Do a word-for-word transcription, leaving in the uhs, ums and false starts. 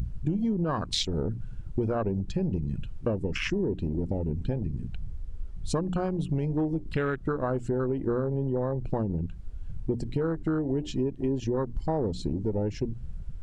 Do you not, sir, without intending it, of a surety without intending it, sometimes mingle the character I fairly earn in your employment with the character which it is your policy that I should